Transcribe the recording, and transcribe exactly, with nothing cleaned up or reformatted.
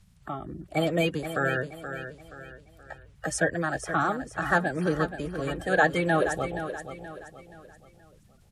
Um, and it may be for, for a certain amount of time. I haven't really looked deeply into it. I do know it's level.